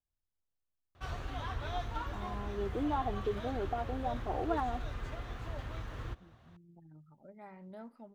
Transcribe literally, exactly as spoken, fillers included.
À, vì tính ra hành trình của người ta cũng gian khổ quá ha. Nào hỏi ra nếu không